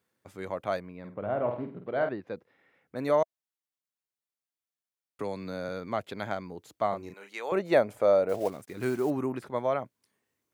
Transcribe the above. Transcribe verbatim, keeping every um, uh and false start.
varför vi har tajmingen på det här avsnittet på det här viset. Men jag från matcherna här mot Spanien och Georgien för Hålands del. Hur orolig ska man vara?